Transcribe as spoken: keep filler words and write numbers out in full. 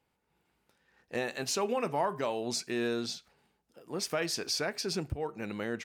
And, and so one of our goals is, let's face it, sex is important in a marriage